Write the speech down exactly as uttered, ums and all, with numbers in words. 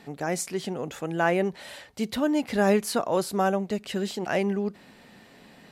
von Geistlichen und von Laien, die Tonny Kreil zur Ausmalung der Kirchen einlud.